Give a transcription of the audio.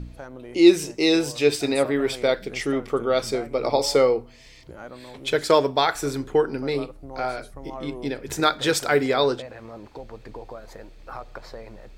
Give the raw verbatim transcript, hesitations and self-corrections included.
is is just in every respect a true progressive, but also checks all the boxes important to me. Uh, you, you know, it's not just ideology.